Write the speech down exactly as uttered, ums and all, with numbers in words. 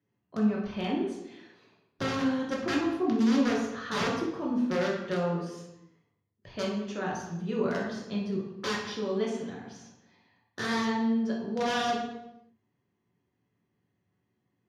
on your pens. Uh, the problem for me was how to convert those Pinterest viewers into actual listeners. And what